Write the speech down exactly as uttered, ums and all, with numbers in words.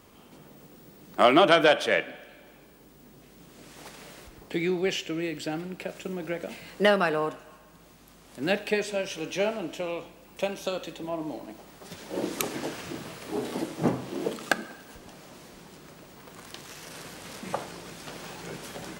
I'll not have that said. Do you wish to re-examine Captain MacGregor? No, my lord. In that case, I shall adjourn until ten thirty tomorrow morning.